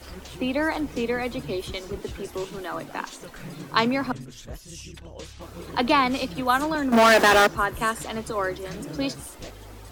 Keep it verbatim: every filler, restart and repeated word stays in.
Theater and theater education with the people who know it best. I'm your host. Again, if you want to learn more about our podcast and its origins, please